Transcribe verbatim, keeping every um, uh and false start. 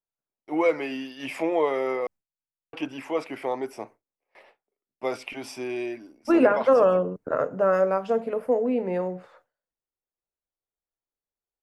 Ouais, mais ils ils font euh, cinq et dix fois ce que fait un médecin. Parce que c'est, Oui, ça fait l'argent, partie du... euh, la- dans l'argent qu'ils le font, oui, mais on-